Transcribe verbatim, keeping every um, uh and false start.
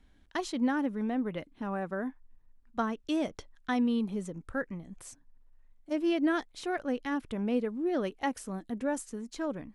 I should not have remembered it, however. By it, I mean his impertinence. If he had not shortly after made a really excellent address to the children,